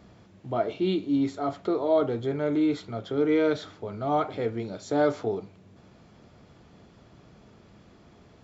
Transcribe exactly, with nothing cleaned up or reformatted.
but he is after all the journalist notorious for not having a cellphone